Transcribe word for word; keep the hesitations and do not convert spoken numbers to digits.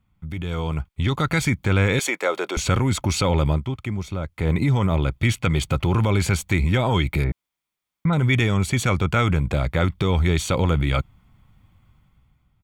Videoon, joka käsittelee esitäytetyssä ruiskussa olevan tutkimuslääkkeen ihon alle pistämistä turvallisesti ja oikein. Tämän videon sisältö täydentää käyttöohjeissa olevia